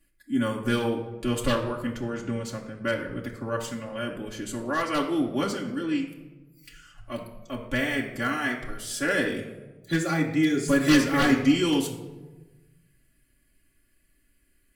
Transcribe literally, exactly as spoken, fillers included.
you know, they'll they'll start working towards doing something better with the corruption and all that bullshit. So Ra's al Ghul wasn't really a, a bad guy per se. His ideas, but his okay. ideals